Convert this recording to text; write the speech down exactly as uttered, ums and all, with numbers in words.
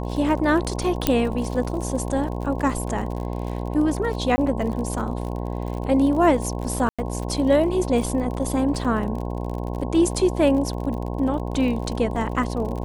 he had now to take care of his little sister Augusta, who was much younger than himself, and he was, besides, to learn his lesson at the same time. But these two things would not do together at all.